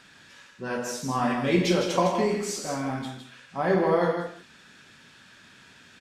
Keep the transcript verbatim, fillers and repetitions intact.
That's my major topics, and I work